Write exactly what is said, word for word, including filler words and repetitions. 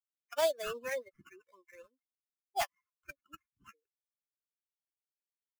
Have I lain here in the street and dreamed? Yes, it is true.